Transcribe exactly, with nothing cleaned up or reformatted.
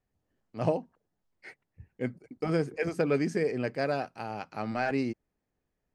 ¿no? En- Entonces, eso se lo dice en la cara a, a Mari